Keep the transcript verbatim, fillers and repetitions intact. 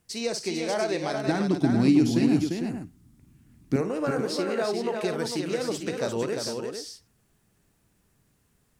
que llegara demandando como ellos eran. Pero no iban a recibir a uno que recibía a los pecadores.